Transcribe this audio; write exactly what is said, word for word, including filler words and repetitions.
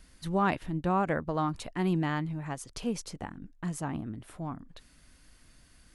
His wife and daughter belong to any man who has a taste to them, as I am informed.